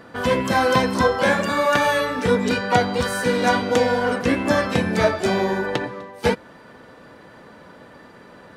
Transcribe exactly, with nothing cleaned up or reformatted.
Fais-la trop Père Noël, n'oublie pas que c'est l'amour du